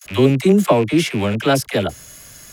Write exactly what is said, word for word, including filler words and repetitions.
दोन तीन फावटीं शिंवण क्लास केला.